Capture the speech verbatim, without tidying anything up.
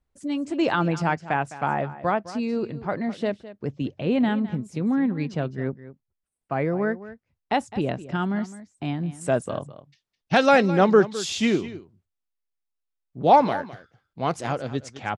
Listening to the OmniTalk Fast Five, brought to you in partnership with the A and M Consumer and Retail Group, Firework, S P S Commerce, and Sezzle. Headline number two. Walmart wants out of its cap